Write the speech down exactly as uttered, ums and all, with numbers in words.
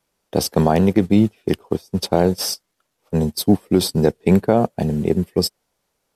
Das Gemeindegebiet wird größtenteils von den Zuflüssen der Pinka, einem Nebenfluss.